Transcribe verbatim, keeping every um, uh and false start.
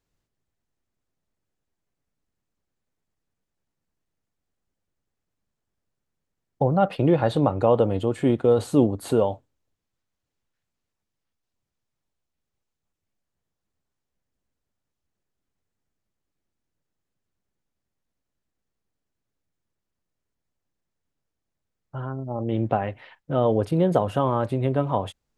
哦，那频率还是蛮高的，每周去一个四五次哦。啊，明白。呃，我今天早上啊，今天刚好